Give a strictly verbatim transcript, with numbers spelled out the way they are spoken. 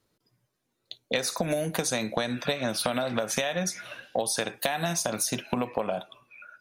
Es común que se encuentre en zonas glaciares o cercanas al círculo polar.